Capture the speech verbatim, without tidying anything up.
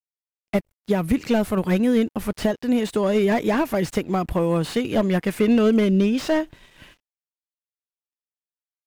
at jeg er vildt glad for, at du ringede ind og fortalte den her historie. Jeg, jeg har faktisk tænkt mig at prøve at se, om jeg kan finde noget med Nesa.